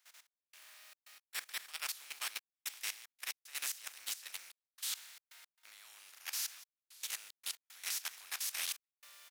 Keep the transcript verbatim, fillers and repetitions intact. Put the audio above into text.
Me preparas un banquete, presencia de mis enemigos. Me honras, ungiendo mi cabeza con aceite.